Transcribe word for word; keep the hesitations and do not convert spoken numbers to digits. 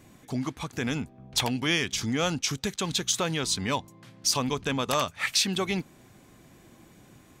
공급 확대는 정부의 중요한 주택정책 수단이었으며 선거 때마다 핵심적인